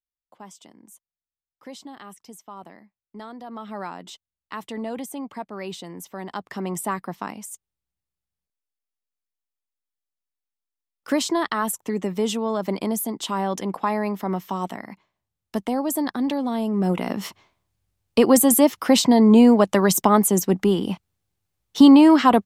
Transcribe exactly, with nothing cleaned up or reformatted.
Questions. Krishna asked his father, Nanda Maharaj, after noticing preparations for an upcoming sacrifice. Krishna asked through the visual of an innocent child inquiring from a father, but there was an underlying motive. It was as if Krishna knew what the responses would be. He knew how to